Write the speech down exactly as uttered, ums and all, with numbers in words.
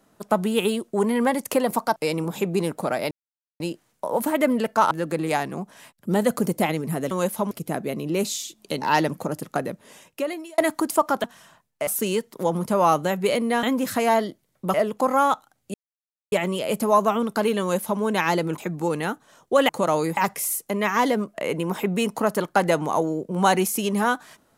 طبيعي، وما نتكلم فقط يعني محبين الكرة. يعني وفي واحدة من اللقاء جاليانو ماذا كنت تعني من هذا ويفهم الكتاب يعني ليش يعني عالم كرة القدم؟ قال إني أنا كنت فقط بسيط ومتواضع بأن عندي خيال. القراء يعني يتواضعون قليلا ويفهمون عالم يحبونه ولا كرة، وعكس أن عالم يعني محبين كرة القدم أو ممارسينها